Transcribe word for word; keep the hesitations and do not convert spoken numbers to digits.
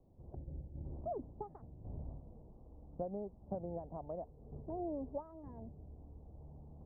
แล้วนี่เธอมีงานทำไหมเนี่ยไม่มีว่างงาน